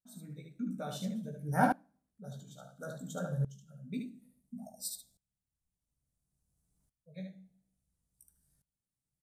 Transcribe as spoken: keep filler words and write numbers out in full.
So we'll take two potassium, that will have plus two charge, plus two charge, that is going to be balanced. Okay.